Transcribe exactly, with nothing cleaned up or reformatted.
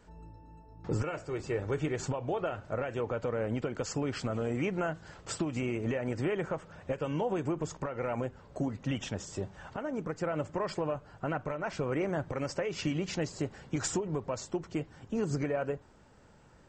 Здравствуйте! В эфире «Свобода», радио, которое не только слышно, но и видно. В студии Леонид Велихов. Это новый выпуск программы «Культ личности». Она не про тиранов прошлого, она про наше время, про настоящие личности, их судьбы, поступки, их взгляды.